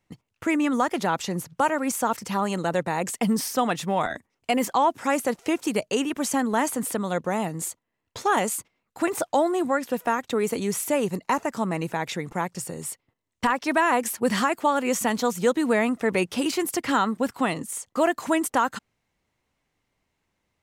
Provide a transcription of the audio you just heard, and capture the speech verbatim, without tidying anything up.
premium luggage options, buttery soft Italian leather bags, and so much more. And is all priced at fifty to eighty percent less than similar brands. Plus, Quince only works with factories that use safe and ethical manufacturing practices. Pack your bags with high-quality essentials you'll be wearing for vacations to come with Quince. Go to quince dot com.